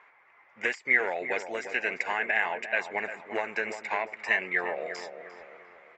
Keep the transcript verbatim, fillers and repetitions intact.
This mural was listed in Time Out as one of London's top ten murals.